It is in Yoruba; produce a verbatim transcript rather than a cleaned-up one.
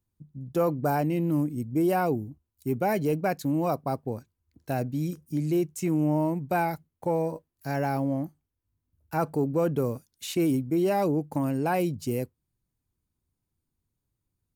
dọ́gba nínú ìgbéyàwó, ìbáà jẹ́ ìgbà tí wọ́n wà papọ̀ tàbí ilé tí wọ́n bá kọ́ ara wọn. A kò gbọdọ̀ ṣe ìgbéyàwó kan láì jẹ́